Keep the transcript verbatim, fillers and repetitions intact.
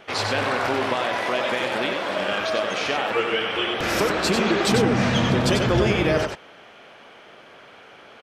It's been pulled by Fred VanVleet, and knocks down the shot. thirteen to two to take the lead after.